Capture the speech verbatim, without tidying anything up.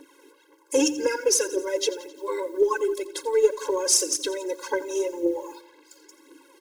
Eight members of the regiment were awarded Victoria Crosses during the Crimean War.